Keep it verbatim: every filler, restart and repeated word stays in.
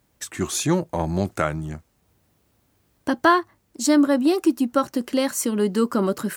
Excursion en montagne. Papa, j'aimerais bien que tu portes Claire sur le dos comme autrefois.